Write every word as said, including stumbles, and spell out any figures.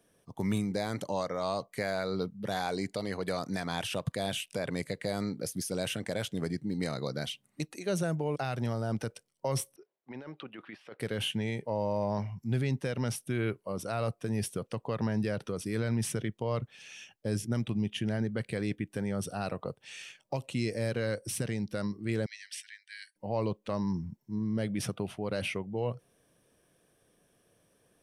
akkor mindent arra kell ráállítani, hogy a nem ársapkás termékeken ezt vissza lehessen keresni, vagy itt mi, mi a megoldás? Itt igazából árnyalnám, tehát azt mi nem tudjuk visszakeresni a növénytermesztő, az állattenyésztő, a takarmánygyártó, az élelmiszeripar, ez nem tud mit csinálni, be kell építeni az árakat. Aki erre szerintem, véleményem szerint hallottam megbízható forrásokból,